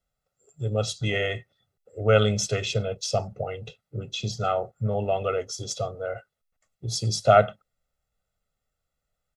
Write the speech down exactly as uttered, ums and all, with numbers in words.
there must be a whaling station at some point, which is now no longer exist on there. You see start